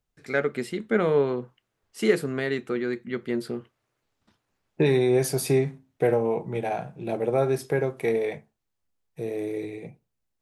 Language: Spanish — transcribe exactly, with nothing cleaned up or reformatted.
Claro que sí, pero sí es un mérito, yo, di- yo pienso. Sí, eso sí, pero mira, la verdad espero que... eh,